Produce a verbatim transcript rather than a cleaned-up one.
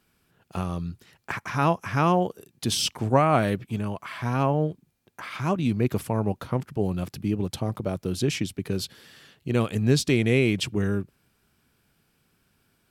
Um, how how describe, you know, how how do you make a farmer comfortable enough to be able to talk about those issues? Because, you know, in this day and age where